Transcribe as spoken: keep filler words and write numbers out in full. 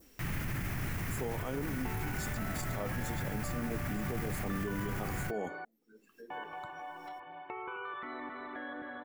Vor allem im Kriegsdienst taten sich einzelne Glieder der Familie hervor.